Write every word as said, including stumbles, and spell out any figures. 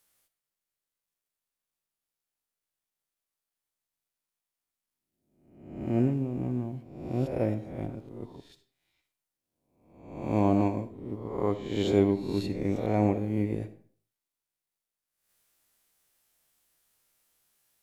No, no, no, no, no. No, está bien, está bien, no te preocupes. No, no, yo soy Goku, si tengo el amor de mi vida.